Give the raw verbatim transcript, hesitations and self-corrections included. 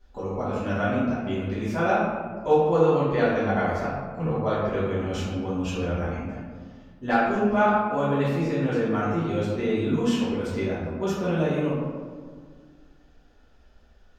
con lo cual es una herramienta bien utilizada, o puedo golpearte en la cabeza, con lo cual creo que no es un buen uso de la herramienta. La culpa o el beneficio no es del martillo, es del uso que lo estoy dando. Pues con el ayuno